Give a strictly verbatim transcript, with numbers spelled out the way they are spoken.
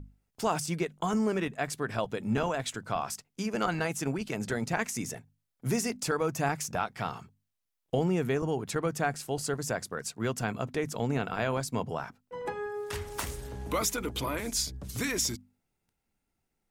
Plus, you get unlimited expert help at no extra cost, even on nights and weekends during tax season. Visit TurboTax dot com. Only available with TurboTax full-service experts. Real-time updates only on iOS mobile app. Busted appliance? This is